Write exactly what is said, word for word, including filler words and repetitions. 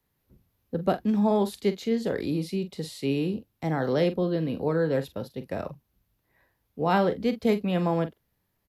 The buttonhole stitches are easy to see and are labeled in the order they're supposed to go. While it did take me a moment